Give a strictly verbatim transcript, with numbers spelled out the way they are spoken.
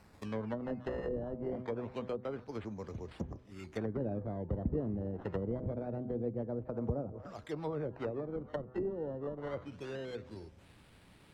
Normalmente alguien podemos contratarles porque es un buen refuerzo. ¿Y qué le queda a esa operación? ¿Se podría cerrar antes de que acabe esta temporada? ¿A qué mover aquí? ¿Hablar del partido o hablar de la actividad del club?